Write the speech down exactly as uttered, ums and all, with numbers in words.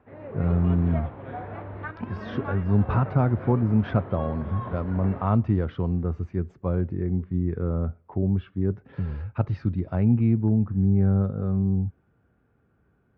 ähm, ist also ein paar Tage vor diesem Shutdown, ja, man ahnte ja schon, dass es jetzt bald irgendwie äh, komisch wird, mhm. hatte ich so die Eingebung, mir ähm,